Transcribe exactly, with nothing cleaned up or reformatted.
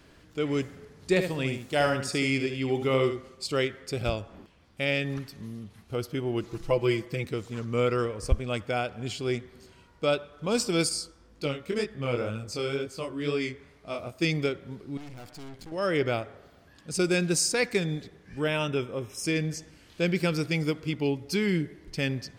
that would definitely guarantee that you will go straight to hell. And most people would, would probably think of, you know, murder or something like that initially, but most of us don't commit murder, and so it's not really a, a thing that we have to, to worry about. And so then the second round of, of sins then becomes a thing that people do tend